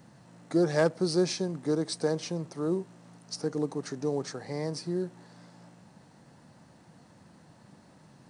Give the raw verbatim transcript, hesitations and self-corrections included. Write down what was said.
Good head position, good extension through. Let's take a look what you're doing with your hands here.